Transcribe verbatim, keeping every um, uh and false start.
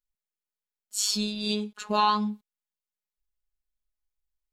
起床